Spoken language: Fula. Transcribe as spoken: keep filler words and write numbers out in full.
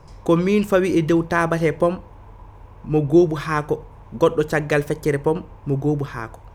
ko min fawi e dow tabate pom mo goobu haako goɗɗo caggal feccere pom mo goobu haako